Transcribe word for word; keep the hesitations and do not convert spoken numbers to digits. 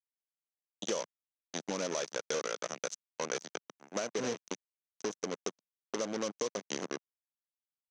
Joo, monenlaisia teorioitahan tässä on esitetty. Mä en tiedä mm. susta, mutta kyllä mun on totakin hyvin